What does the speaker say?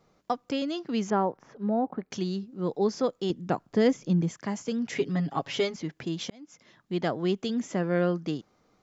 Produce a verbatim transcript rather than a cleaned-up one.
Obtaining results more quickly will also aid doctors in discussing treatment options with patients without waiting several days.